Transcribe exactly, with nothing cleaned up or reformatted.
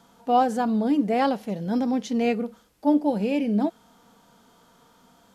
Após a mãe dela, Fernanda Montenegro, concorrer e não